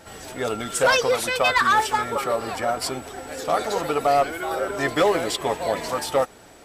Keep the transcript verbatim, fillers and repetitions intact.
You got a new tackle that we talked to yesterday in Charlie Johnson. Talk a little bit about uh, the ability to score points. Let's start.